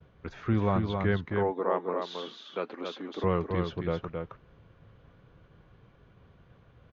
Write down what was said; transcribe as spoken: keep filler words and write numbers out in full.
with freelance, freelance game, game programmers, programmers that receive royalties for that.